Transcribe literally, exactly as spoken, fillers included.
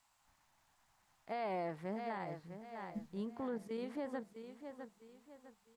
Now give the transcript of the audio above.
É verdade. Inclusive, essa